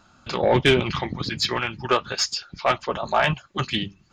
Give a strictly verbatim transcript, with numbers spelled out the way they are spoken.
Orgel und Komposition in Budapest, Frankfurt am Main und Wien.